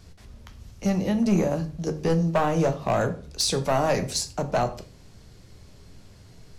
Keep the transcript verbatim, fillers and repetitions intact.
In India, the Bin Baya harp survives about